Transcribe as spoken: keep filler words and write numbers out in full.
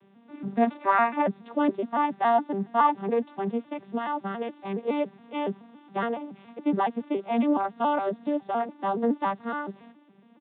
This car has twenty-five thousand five hundred twenty-six miles on it, and it is stunning. If you'd like to see any more photos, do so at feldmans dot com.